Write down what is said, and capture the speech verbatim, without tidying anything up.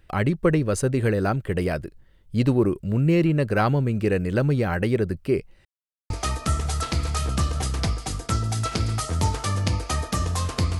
அடிப்படை வசதிகளெல்லாம் கிடையாது, இது ஒரு முன்னேறின கிராமமெங்கிற நிலைமைய அடையறதுக்கே